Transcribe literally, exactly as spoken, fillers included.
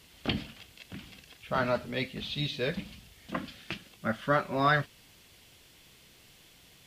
Try not to make you seasick. My front line.